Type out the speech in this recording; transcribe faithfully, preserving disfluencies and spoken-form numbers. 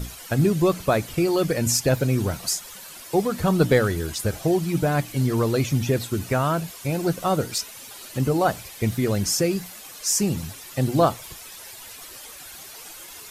a new book by Caleb and Stephanie Rouse. Overcome the barriers that hold you back in your relationships with God and with others, and delight in feeling safe, seen, and loved.